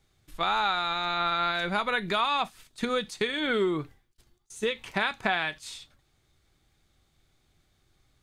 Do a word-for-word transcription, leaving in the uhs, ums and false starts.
Five. How about a Goff? Two a two. Sick cap patch.